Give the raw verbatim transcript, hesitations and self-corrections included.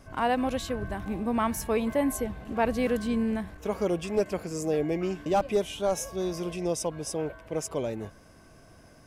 Ale może się uda, bo mam swoje intencje, bardziej rodzinne. Trochę rodzinne, trochę ze znajomymi. Ja pierwszy raz z rodziny osoby są po raz kolejny.